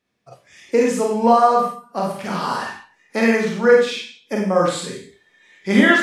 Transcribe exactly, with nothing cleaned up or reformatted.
It is the love of God, and it is rich in mercy. And here's